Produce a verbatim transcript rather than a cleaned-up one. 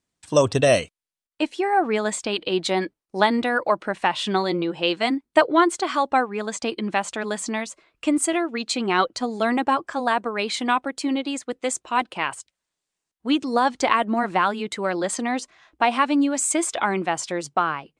Flow today. If you're a real estate agent, lender, or professional in New Haven that wants to help our real estate investor listeners, consider reaching out to learn about collaboration opportunities with this podcast. We'd love to add more value to our listeners by having you assist our investors buy,